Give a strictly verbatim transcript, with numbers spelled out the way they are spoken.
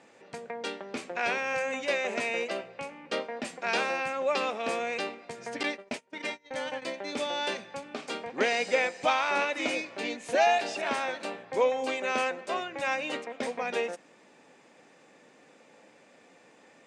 Ah, yeah. Ah, boy. Reggae party in session, going on all night over this.